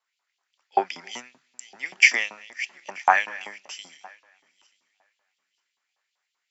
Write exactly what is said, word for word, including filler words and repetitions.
Obimin, nutrient and iron tea.